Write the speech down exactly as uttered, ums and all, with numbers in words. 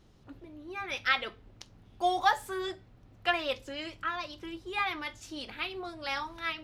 มันเป็นเหี้ยอะไรอ่ะเดี๋ยวกูก็ซื้อเกรดซื้ออะไรซื้อเหี้ยอะไรมาฉีดให้มึงแล้วไง